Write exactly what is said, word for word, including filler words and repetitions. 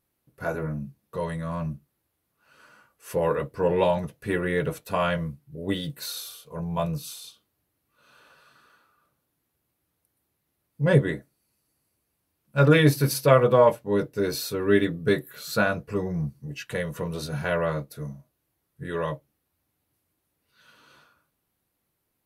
pattern going on for a prolonged period of time, weeks or months. Maybe. At least it started off with this really big sand plume which came from the Sahara to Europe.